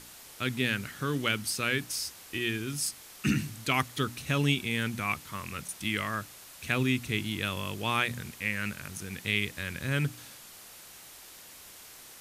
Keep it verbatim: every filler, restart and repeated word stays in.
Again, her website is D R kelly ann dot com. That's D R Kelly, K E L L Y, and Ann as in A N N.